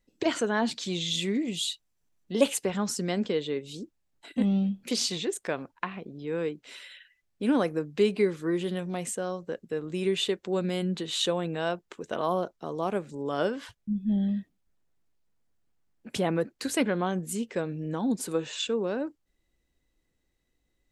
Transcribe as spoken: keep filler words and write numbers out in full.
personnage qui juge l'expérience humaine que je vis. Mm. Puis je suis juste comme, aïe, aïe. You know, like the bigger version of myself, the, the leadership woman just showing up with a lot, a lot of love. Mm-hmm. Puis elle m'a tout simplement dit comme, non, tu vas show up